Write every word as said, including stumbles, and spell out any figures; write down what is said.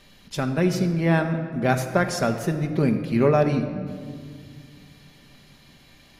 Txandaizingean gaztak saltzen dituen kirolari